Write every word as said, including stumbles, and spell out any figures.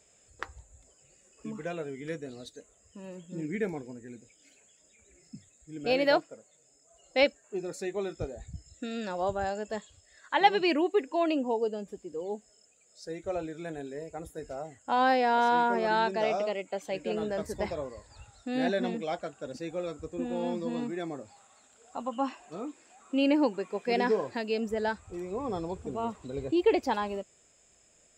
ಈ ಬಿಡಲ್ಲ ನೀವು ಇಳಿದೇನು ಅಷ್ಟೇ ನೀವು ವಿಡಿಯೋ ಮಾಡ್ಕೊಂಡು ಕೇಳಿದ್ದು ಏನಿದು ಬೇಬ್ ಇದ್ರ ಸೈಕಲ್ ಇರ್ತದೆ ಹ್ಮ್ ಅವ ಆಗುತ್ತೆ ಅಲ್ಲ ಬೇಬಿ ರೂಪ್ ಇಟ್ಕೊಂಡು ಹಿಂಗ್ ಹೋಗೋದು ಅನ್ಸುತ್ತಿದ್ದು ಸೈಕಲ್ ಅಲ್ಲಿ ಇರ್ಲೇನಲ್ಲಿ ಕಾಣಿಸ್ತಾ ಆ ಯಾ ಯಾ ಕರೆಕ್ಟ್ ಕರೆಕ್ಟ್ ಸೈಕ್ಲಿಂಗ್ ಅನ್ಸುತ್ತೆ ಮೇಲೆ ನಮಗೆ ಲಾಕ್ ಆಗ್ತಾರೆ ಸೈಕಲ್ ಅಂತ ತುಳ್ಕೊಂಡು ಹೋಗೋದು ವಿಡಿಯೋ ಮಾಡು ಅಬ್ಬಬ್ಬಾ ನೀನೇ ಹೋಗ್ಬೇಕು ಓಕೆನಾ ಆ ಗೇಮ್ಸ್ ಎಲ್ಲ ಈಗ ನಾನು ಹೋಗ್ತೀನಿ ಬೆಳಗ್ಗೆ ಈ ಕಡೆ ಚೆನ್ನಾಗಿದೆ